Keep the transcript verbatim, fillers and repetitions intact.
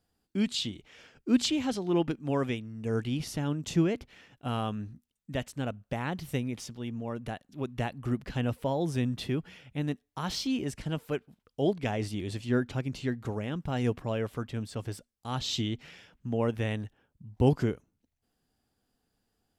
Uchi. Uchi has a little bit more of a nerdy sound to it. Um, that's not a bad thing. It's simply more that what that group kind of falls into. And then ashi is kind of what old guys use. If you're talking to your grandpa, he'll probably refer to himself as ashi more than boku.